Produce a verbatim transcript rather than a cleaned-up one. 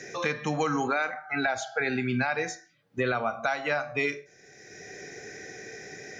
que tuvo lugar en las preliminares de la batalla de